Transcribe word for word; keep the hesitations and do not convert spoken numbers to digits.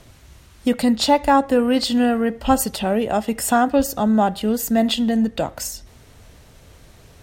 You can check out the original repository of examples or modules mentioned in the docs.